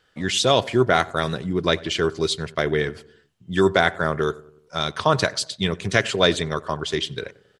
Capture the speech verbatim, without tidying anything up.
yourself, your background that you would like to share with listeners by way of your background or uh, context, you know, contextualizing our conversation today?